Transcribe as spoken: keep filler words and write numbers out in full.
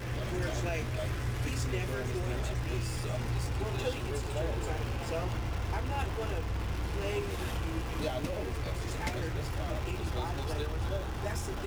where it's like, he's never going to be, until he gets his turns on himself, I'm not going to play with you. Yeah, I know. That's the thing.